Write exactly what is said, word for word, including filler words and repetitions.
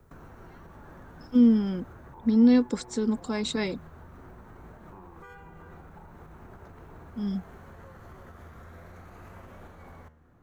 うん。みんなやっぱ普通の会社員。うん。